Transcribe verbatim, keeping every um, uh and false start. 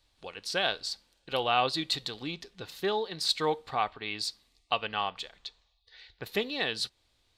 what it says. It allows you to delete the fill and stroke properties of an object. The thing is,